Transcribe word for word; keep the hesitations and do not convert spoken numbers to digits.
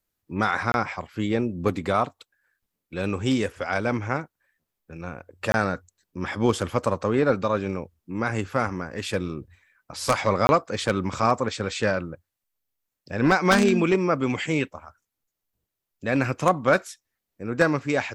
معها حرفيا بودي جارد، لأنه هي في عالمها لأنها كانت محبوسة لفترة طويلة لدرجة أنه ما هي فاهمة إيش الصح والغلط، إيش المخاطر، إيش الأشياء اللي يعني ما ما هي ملمة بمحيطها، لأنها تربت إنه دائما في أحد